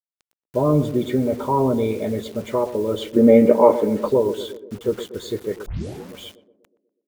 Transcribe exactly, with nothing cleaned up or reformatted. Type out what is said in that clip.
Bonds between a colony and its metropolis remained often close and took specific forms.